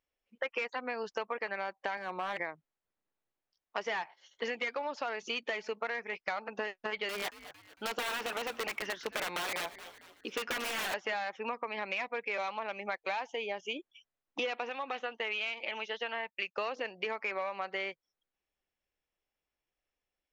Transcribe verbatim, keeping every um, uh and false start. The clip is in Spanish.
Fíjate que esa me gustó porque no era tan amarga. O sea, se sentía como suavecita y súper refrescante. Entonces yo dije, no toda la cerveza tiene que ser súper amarga. Y fui con mi, o sea, fuimos con mis amigas porque llevábamos la misma clase y así. Y la pasamos bastante bien. El muchacho nos explicó, se dijo que llevaba más de